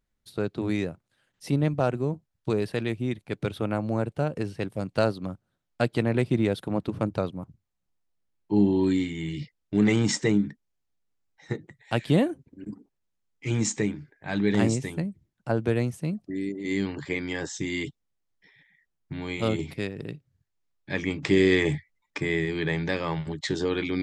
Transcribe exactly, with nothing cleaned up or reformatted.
resto de tu vida. Sin embargo, puedes elegir qué persona muerta es el fantasma. ¿A quién elegirías como tu fantasma? Uy, un Einstein. ¿A quién? Einstein, Albert Einstein. Einstein. Albert Einstein. Sí, un genio así, muy, Ok. alguien que, que hubiera indagado mucho sobre el